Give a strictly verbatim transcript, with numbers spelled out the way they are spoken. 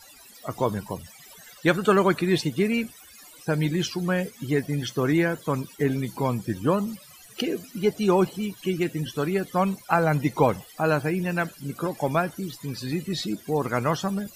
Ακόμη, ακόμη. Γι' αυτό το λόγο, κυρίες και κύριοι, θα μιλήσουμε για την ιστορία των ελληνικών τυριών και γιατί όχι και για την ιστορία των αλλαντικών. Αλλά θα είναι ένα μικρό κομμάτι στην συζήτηση που οργανώσαμε